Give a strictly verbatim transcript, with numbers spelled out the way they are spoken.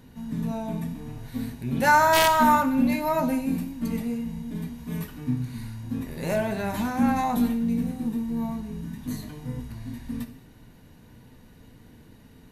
Down in New Orleans, there is a house in New Orleans.